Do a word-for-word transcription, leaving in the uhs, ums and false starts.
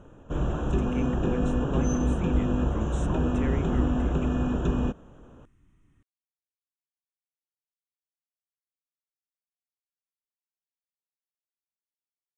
Thinking whence the light proceeded from solitary hermitage.